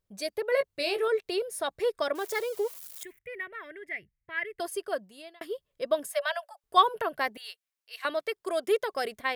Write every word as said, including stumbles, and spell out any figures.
ଯେତେବେଳେ pay-roll team ସଫେଇ କର୍ମଚାରୀଙ୍କୁ ଚୁକ୍ତିନାମା ଅନୁଯାୟୀ ପାରିତୋଷିକ ଦିଏ ନାହିଁ ଏବଂ ସେମାନଙ୍କୁ କମ୍ ଟଙ୍କା ଦିଏ, ଏହା ମୋତେ କ୍ରୋଧିତ କରିଥାଏ।